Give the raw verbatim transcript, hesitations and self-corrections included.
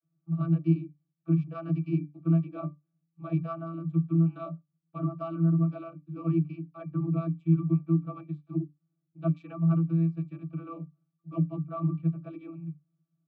మహానది కృష్ణానదికి ఉపనదిగా, మైదానాల చుట్టూనున్న పర్వతాల నడుమ గల లోయకి అడ్డముగా చీరుకుంటూ ప్రవహిస్తూ దక్షిణ భారతదేశ చరిత్రలో గొప్ప ప్రాముఖ్యత కలిగి ఉంది.